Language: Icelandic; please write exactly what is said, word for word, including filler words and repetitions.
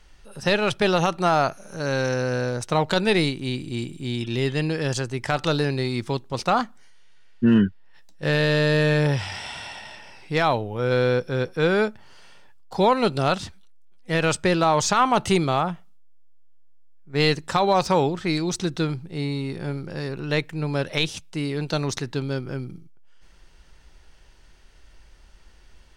þeir eru að spila þarna uh, strákarnir í, í, í, í liðinu, eða sérst í karlaliðinu í fótbolta mm. uh, já uh, uh, uh, konurnar eru að spila á sama tíma við K A Þór í úrslitum í um, leik númer eitt í undanúrslitum um, um